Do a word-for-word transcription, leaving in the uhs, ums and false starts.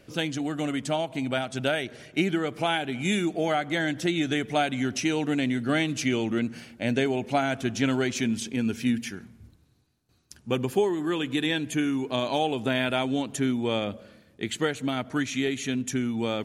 The things that we're going to be talking about today either apply to you, or I guarantee you they apply to your children and your grandchildren, and they will apply to generations in the future. But before we really get into uh, all of that, I want to uh, express my appreciation to uh,